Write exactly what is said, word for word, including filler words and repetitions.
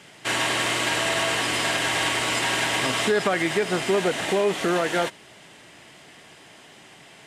Let's see if I can get this a little bit closer. I got